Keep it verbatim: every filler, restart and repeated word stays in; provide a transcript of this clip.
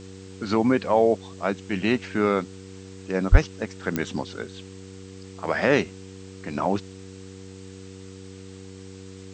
somit auch als Beleg für den Rechtsextremismus ist. Aber hey, genauso